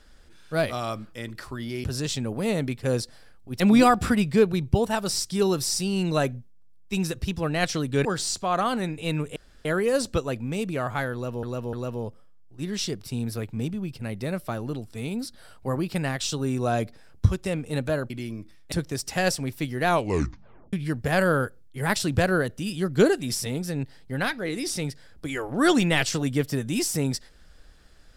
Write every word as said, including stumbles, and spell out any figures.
right? Um, and create position to win because we and we are pretty good. We both have a skill of seeing like things that people are naturally good. We're spot on in, in areas, but like maybe our higher level level level leadership teams, like maybe we can identify little things where we can actually like put them in a better meeting. Took this test and we figured out like, dude, you're better. You're actually better at the. You're good at these things, and you're not great at these things, but you're really naturally gifted at these things.